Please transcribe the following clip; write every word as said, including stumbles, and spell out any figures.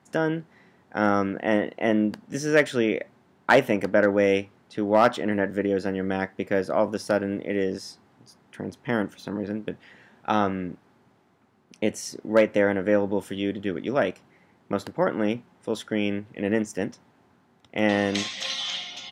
done. Um, and, and this is actually, I think, a better way to watch internet videos on your Mac, because all of a sudden it is it's transparent for some reason, but um, it's right there and available for you to do what you like. Most importantly, full screen in an instant. And